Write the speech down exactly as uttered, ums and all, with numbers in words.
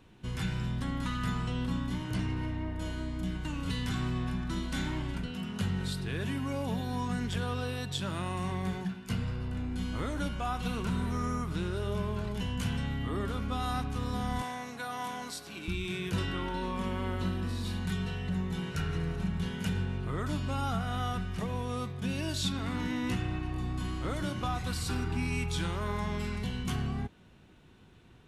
Steady rolling Jelly John, heard about the Hooverville, heard about the long gone stevedores, heard about Prohibition, heard about the Silky John.